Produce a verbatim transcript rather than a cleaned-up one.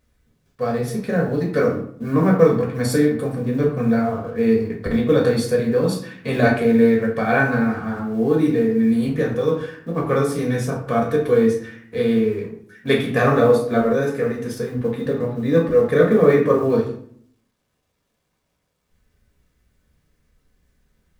Parece que era Woody, pero no me acuerdo porque me estoy confundiendo con la eh, película Toy Story dos en la que le reparan a, a Woody, le, le limpian todo. No me acuerdo si en esa parte pues eh, le quitaron la voz. La verdad es que ahorita estoy un poquito confundido, pero creo que me voy a ir por Woody.